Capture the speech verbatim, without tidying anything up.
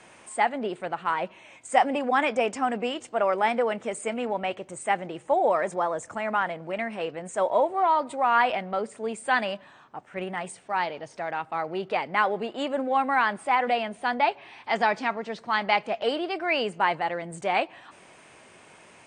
seventy for the high. seventy-one at Daytona Beach, but Orlando and Kissimmee will make it to seventy-four, as well as Claremont and Winter Haven. So overall dry and mostly sunny. A pretty nice Friday to start off our weekend. Now, it will be even warmer on Saturday and Sunday as our temperatures climb back to eighty degrees by Veterans Day.